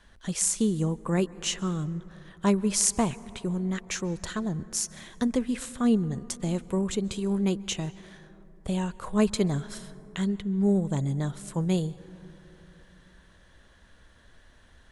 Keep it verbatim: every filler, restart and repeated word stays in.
I see your great charm. I respect your natural talents and the refinement they have brought into your nature. They are quite enough, and more than enough for me.